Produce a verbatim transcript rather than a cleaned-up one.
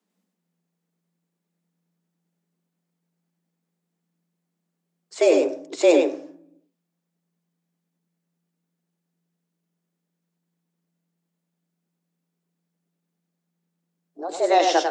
Sì, sì. Non si riesce a